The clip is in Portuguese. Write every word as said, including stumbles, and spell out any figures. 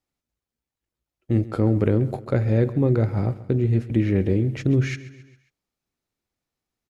Um cão branco carrega uma garrafa de refrigerante no chão.